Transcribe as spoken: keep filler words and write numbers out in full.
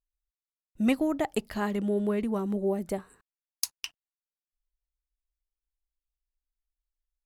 Mĩgũnda ĩkarĩmwo mweri wa mũgwanja.